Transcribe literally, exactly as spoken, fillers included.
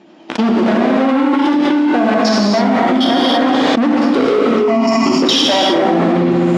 In der internationalen Wirtschaft nutzt der Ölfonds dieses Stadium.